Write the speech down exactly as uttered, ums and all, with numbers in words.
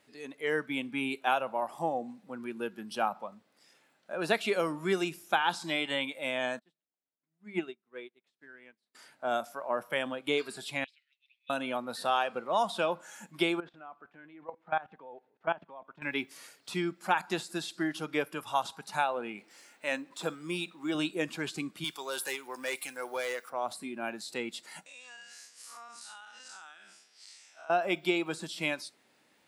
an Airbnb out of our home when we lived in Joplin. It was actually a really fascinating and really great experience uh, for our family. It gave us a chance to earn money on the side, but it also gave us an opportunity, a real practical, practical opportunity to practice the spiritual gift of hospitality and to meet really interesting people as they were making their way across the United States. And uh, it gave us a chance